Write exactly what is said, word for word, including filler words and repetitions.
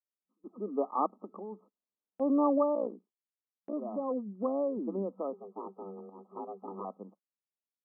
the obstacles. There's no way. There's yeah. no way. To me, it's always been fascinating, like, how does that happen?